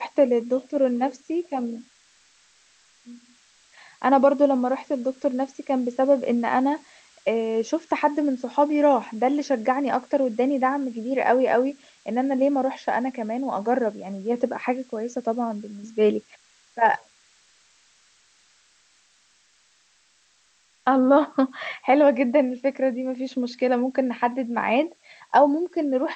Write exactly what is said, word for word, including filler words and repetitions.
رُحت للدكتور النفسي كان أنا برضه لمّا رُحت لدكتور نفسي كان بسبب إن أنا آآ شُفت حد من صحابي راح، ده اللي شجّعني أكتر وادّاني دعم كبير أوي، أوي، إن أنا ليه ما أروحش أنا كمان وأجرّب، يعني دي هتبقى حاجة كويسة طبعًا بالنسبة لي. ف الله! حلوة جدًا الفكرة دي، ما فيش مشكلة، ممكن نحدد ميعاد أو ممكن نروح